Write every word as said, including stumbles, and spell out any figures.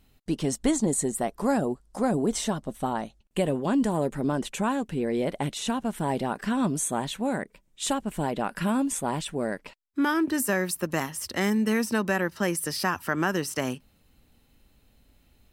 Because businesses that grow, grow with Shopify. Get a one dollar per month trial period at shopify.com slash work. Shopify.com slash work. Mom deserves the best, and there's no better place to shop for Mother's Day